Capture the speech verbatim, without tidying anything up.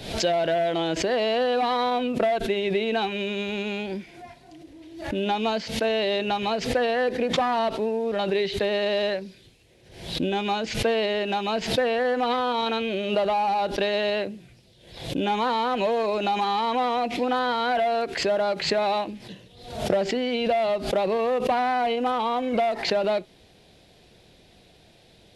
चरण सेवां प्रतिदिनं नमस्ते नमस्ते कृपापूर्णदृष्टे नमस्ते नमस्ते मानन्ददात्रे नमामो नमामः पुनरक्ष रक्ष प्रसीद प्रभो पाहि मां दक्ष दक्ष।